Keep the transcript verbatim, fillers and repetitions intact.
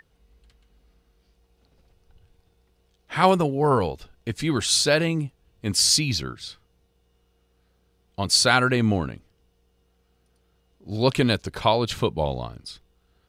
How in the world, if you were sitting in Caesars on Saturday morning, looking at the college football lines,